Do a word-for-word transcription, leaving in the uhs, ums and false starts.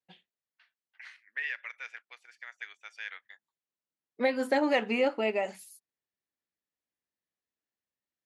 Ve, y aparte de hacer postres, ¿qué más te gusta hacer o qué? Me gusta jugar videojuegos.